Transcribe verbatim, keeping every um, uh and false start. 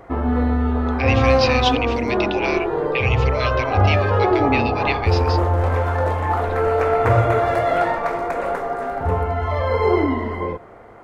A diferencia de su uniforme titular, el uniforme alternativo ha cambiado varias veces.